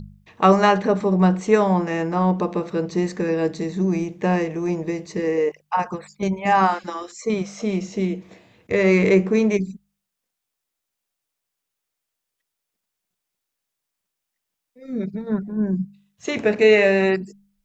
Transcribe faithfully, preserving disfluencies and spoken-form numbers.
Ha un'altra formazione, no? Papa Francesco era gesuita e lui invece agostiniano, sì, sì, sì. E, e quindi mm, mm, mm. Sì, perché